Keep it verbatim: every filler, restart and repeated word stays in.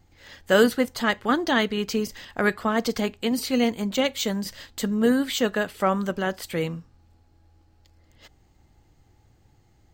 Those with type one diabetes are required to take insulin injections to move sugar from the bloodstream.